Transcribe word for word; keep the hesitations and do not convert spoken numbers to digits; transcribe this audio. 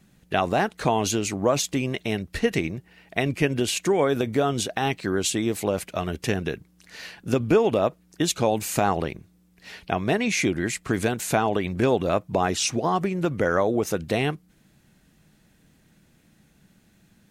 Now that causes rusting and pitting and can destroy the gun's accuracy if left unattended. The buildup is called fouling. Now many shooters prevent fouling buildup by swabbing the barrel with a damp